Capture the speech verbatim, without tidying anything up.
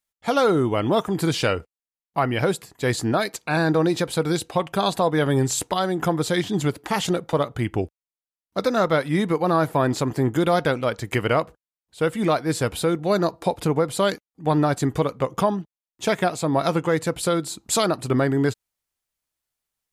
Hello and welcome to the show. I'm your host, Jason Knight, and on each episode of this podcast, I'll be having inspiring conversations with passionate product people. I don't know about you, but when I find something good, I don't like to give it up. So if you like this episode, why not pop to the website, one night in product dot com, check out some of my other great episodes, sign up to the mailing list,